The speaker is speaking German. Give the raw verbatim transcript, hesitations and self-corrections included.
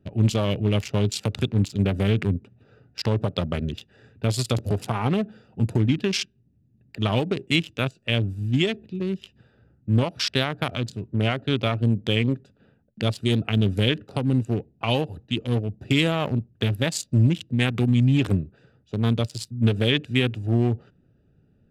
Unser Olaf Scholz vertritt uns in der Welt und stolpert dabei nicht. Das ist das Profane. Und politisch glaube ich, dass er wirklich noch stärker als Merkel darin denkt, dass wir in eine Welt kommen, wo auch die Europäer und der Westen nicht mehr dominieren, sondern dass es eine Welt wird, wo